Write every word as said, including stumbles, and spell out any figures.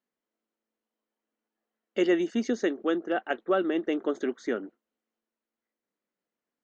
El edificio se encuentra actualmente en construcción.